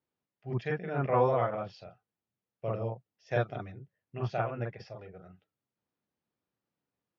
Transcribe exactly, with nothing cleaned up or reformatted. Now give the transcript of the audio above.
Potser tenen raó d'alegrar-se, però, certament, no saben de què s'alegren.